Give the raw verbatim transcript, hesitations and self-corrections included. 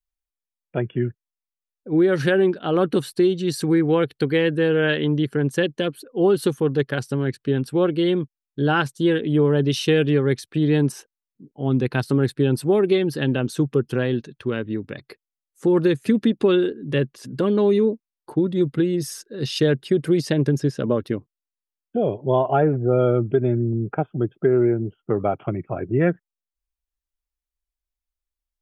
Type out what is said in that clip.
Thank you. We are sharing a lot of stages. We work together uh, in different setups, also for the customer experience wargame. Last year, you already shared your experience on the customer experience wargames, and I'm super thrilled to have you back. For the few people that don't know you, could you please share two, three sentences about you? Sure. Well, I've uh, been in customer experience for about twenty-five years.